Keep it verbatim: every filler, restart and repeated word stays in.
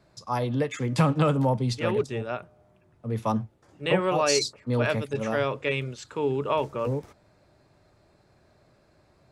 I literally don't know the mob Easter egg. Yeah, we'll do that. That'll be fun. Near oh, like whatever the Treyarch game's called. Oh god. Oh.